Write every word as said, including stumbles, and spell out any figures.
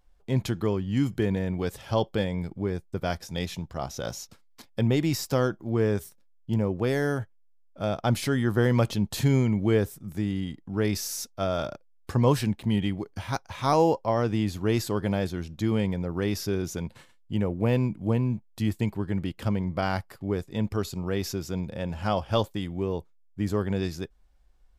integral you've been in with helping with the vaccination process. And maybe start with, you know, where uh, I'm sure you're very much in tune with the race uh, promotion community. How, how are these race organizers doing in the races? And, you know, when when do you think we're going to be coming back with in-person races, and, and how healthy will these organizations